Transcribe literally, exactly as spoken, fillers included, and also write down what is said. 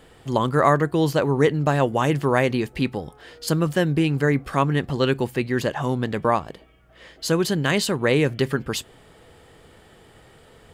Longer articles that were written by a wide variety of people, some of them being very prominent political figures at home and abroad. So it's a nice array of different perspectives.